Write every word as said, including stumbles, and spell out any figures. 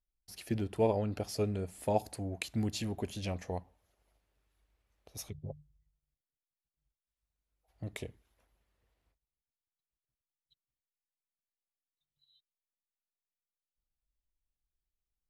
Ce qui fait de toi vraiment une personne forte ou qui te motive au quotidien, tu vois. Ça serait quoi? Ok.